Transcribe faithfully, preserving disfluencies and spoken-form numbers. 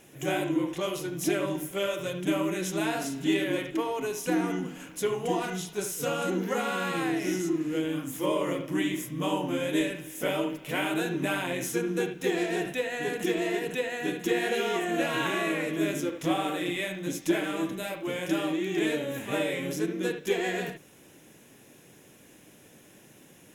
Gladwell closed until further notice. Last year they pulled us out to watch the sunrise, and for a brief moment it felt kinda nice. In the dead, dead, dead, dead, the dead of night, there's a party in this town that went up in flames. In the dead